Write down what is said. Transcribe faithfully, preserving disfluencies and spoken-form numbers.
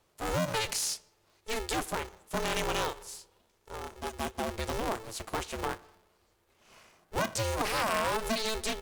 Who makes you different from anyone else? Uh, that, that, that would be the Lord. That's a question mark. What do you have that you did